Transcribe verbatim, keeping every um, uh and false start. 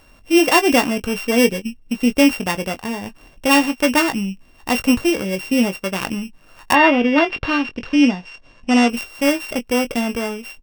He is evidently persuaded, if he thinks about it at all, that I have forgotten, as completely as he has forgotten, all that once passed between us when I was first at Thorpe Ambrose.